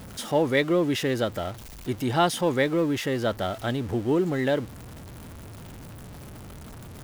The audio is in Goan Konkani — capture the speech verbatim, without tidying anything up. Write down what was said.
हो वेगळो विशय जाता, इतिहास हो वेगळो विशय जाता आनी भुगोल म्हणल्यार